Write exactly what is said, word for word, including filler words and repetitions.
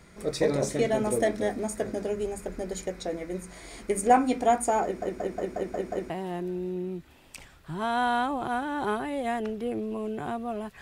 otwiera, to otwiera następne, drogi, następne drogi i następne doświadczenie, więc, więc dla mnie praca... Um,